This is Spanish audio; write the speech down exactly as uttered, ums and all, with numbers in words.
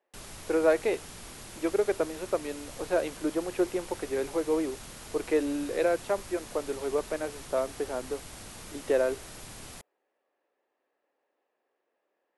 Pero ¿sabe qué? Yo creo que también eso también, o sea, influye mucho el tiempo que lleva el juego vivo. Porque él era champion cuando el juego apenas estaba empezando, literal.